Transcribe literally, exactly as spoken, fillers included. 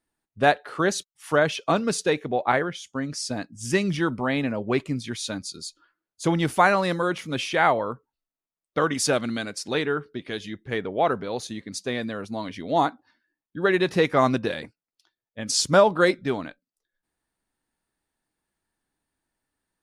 That crisp, fresh, unmistakable Irish Spring scent zings your brain and awakens your senses. So when you finally emerge from the shower, thirty-seven minutes later, because you pay the water bill so you can stay in there as long as you want, you're ready to take on the day and smell great doing it.